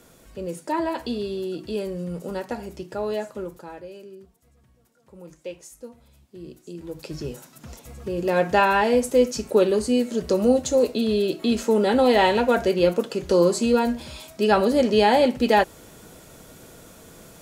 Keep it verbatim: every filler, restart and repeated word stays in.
en escala y, y en una tarjetica voy a colocar el, como el texto y, y lo que lleva. Eh, la verdad este Chicuelo sí disfrutó mucho y, y fue una novedad en la guardería porque todos iban, digamos, el día del pirata.